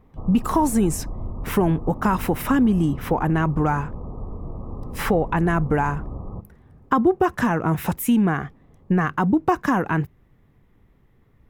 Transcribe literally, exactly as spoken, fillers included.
be cousins from Okafor family for Anambra. For Anambra, Abubakar and Fatima na Abubakar and